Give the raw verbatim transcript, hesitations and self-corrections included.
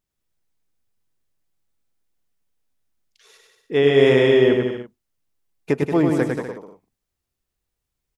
Eh, ¿qué tipo de insecto?